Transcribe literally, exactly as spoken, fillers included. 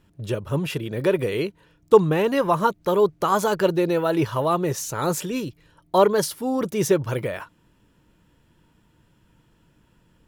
जब हम श्रीनगर गए तो मैंने वहाँ तरोताज़ा कर देने वाली हवा में साँस ली और मैं स्फूर्ति से भर गया।